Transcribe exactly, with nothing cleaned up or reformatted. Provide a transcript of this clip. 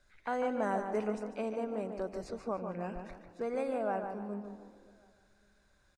Además de los elementos de su fórmula, suele llevar como